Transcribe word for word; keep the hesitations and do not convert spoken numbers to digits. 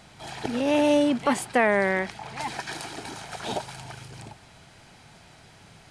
Yay, Buster!